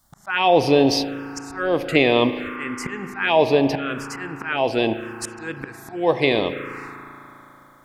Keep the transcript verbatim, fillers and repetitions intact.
thousands served him, and ten thousand times ten thousand stood before him.